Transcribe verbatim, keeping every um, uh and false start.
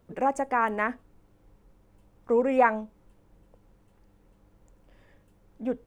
ราชการนะรู้หรือยังหยุด